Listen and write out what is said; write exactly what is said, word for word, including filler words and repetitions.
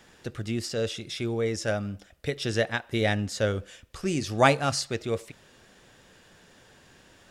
The producer, she, she always um, pitches it at the end. So please write us with your feedback.